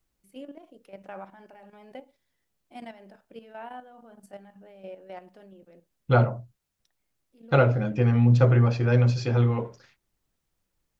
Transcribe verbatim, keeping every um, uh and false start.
visibles y que trabajan realmente en eventos privados o en cenas de, de alto nivel. Claro, Y claro, al luego, final tienen mucha privacidad y no sé si es algo